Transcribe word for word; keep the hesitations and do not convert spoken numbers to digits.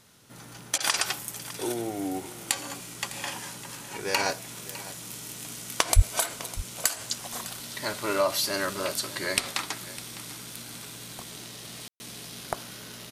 Ooh, look at that. Kind of put it off center, but that's okay.